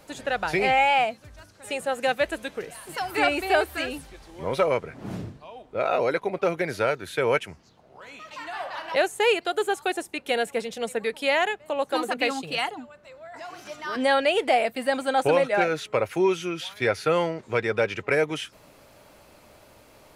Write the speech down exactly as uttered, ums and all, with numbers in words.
de trabalho. Sim. É. Sim, são as gavetas do Chris. São sim, gavetas. São sim. Mãos à obra. Ah, olha como tá organizado. Isso é ótimo. Eu sei. Todas as coisas pequenas que a gente não sabia o que era, colocamos em caixinhas. Não sabiam o que eram? Não, nem ideia. Fizemos o nosso Porcas, melhor. Parafusos, fiação, variedade de pregos.